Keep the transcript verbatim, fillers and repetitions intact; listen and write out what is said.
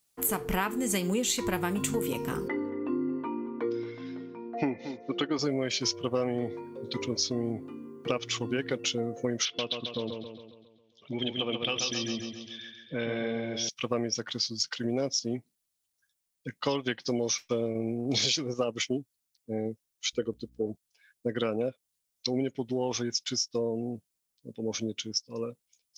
Radca prawny, zajmujesz się prawami człowieka. Hmm, dlaczego zajmuję się sprawami dotyczącymi praw człowieka, czy w moim przypadku to głównie prawem pracy i e, sprawami z zakresu dyskryminacji. Jakkolwiek to może źle zabrzmi e, przy tego typu nagraniach, to u mnie podłoże jest czysto, no to może nie czysto, ale